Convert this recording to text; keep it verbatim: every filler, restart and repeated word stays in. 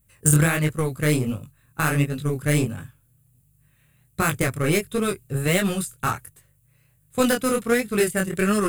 Zbrane pro Ucrainu, arme pentru Ucraina. Partea proiectului V-Must Act. Fondatorul proiectului este antreprenorul